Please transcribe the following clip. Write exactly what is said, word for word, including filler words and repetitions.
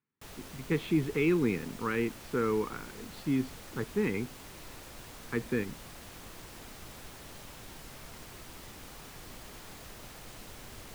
because she's alien, right? So uh, she's, I think, I think.